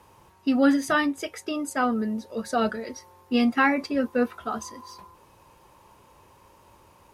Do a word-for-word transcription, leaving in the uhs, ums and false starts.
He was assigned sixteen salmons or sagos, the entirety of both classes.